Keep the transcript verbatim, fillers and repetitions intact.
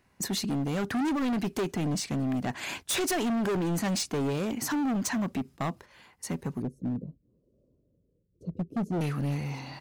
소식인데요. 돈이 보이는 빅데이터 있는 시간입니다. 최저임금 인상 시대의 성공 창업 비법 살펴보겠습니다. 자, 빅퀴즈 오늘